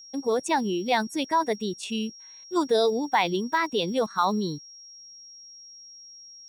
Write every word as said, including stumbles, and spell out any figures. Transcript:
全国降雨量最高的地区，录得 五百零八点六毫米。